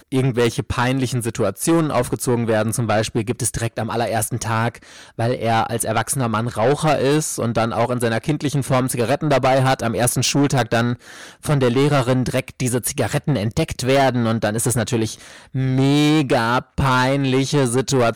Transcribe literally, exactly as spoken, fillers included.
irgendwelche peinlichen Situationen aufgezogen werden. Zum Beispiel gibt es direkt am allerersten Tag, weil er als erwachsener Mann Raucher ist und dann auch in seiner kindlichen Form Zigaretten dabei hat, am ersten Schultag dann von der Lehrerin direkt diese Zigaretten entdeckt werden und dann ist es natürlich mega peinliche Situation